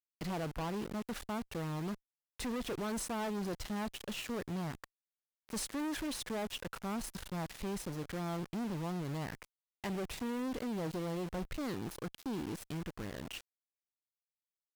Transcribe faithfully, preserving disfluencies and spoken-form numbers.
It had a body like a front drum, to which at one side was attached a short neck. The strings were stretched across the flat face of the drum and along the neck, and were tuned and regulated by pins or keys and a bridge.